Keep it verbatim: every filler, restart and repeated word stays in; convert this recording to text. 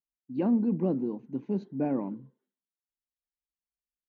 Younger brother of the first Baron.